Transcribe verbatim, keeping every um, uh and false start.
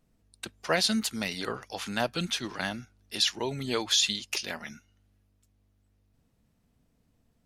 The present mayor of Nabanturan is Romeo C. Clarin.